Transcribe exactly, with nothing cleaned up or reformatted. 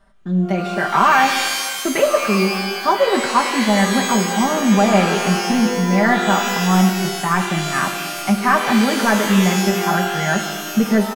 Mm, They sure are. So basically, Hollywood costume designers went a long way in putting America on the fashion map. And Cass, I'm really glad that you mentioned Howard Greer because